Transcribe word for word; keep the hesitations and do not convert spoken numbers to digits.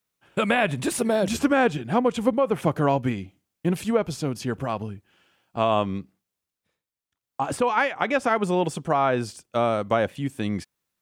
Imagine, just imagine. Just imagine how much of a motherfucker I'll be in a few episodes here, probably. Um, uh, so I, I guess I was a little surprised uh, by a few things.